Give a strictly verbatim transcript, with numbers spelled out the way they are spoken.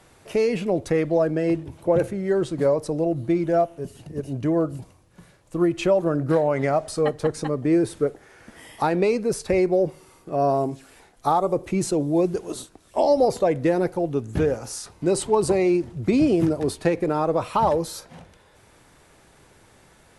Occasional table I made quite a few years ago. It's a little beat up. It, it endured three children growing up, so it took some abuse. But I made this table um, out of a piece of wood that was almost identical to this. This was a beam that was taken out of a house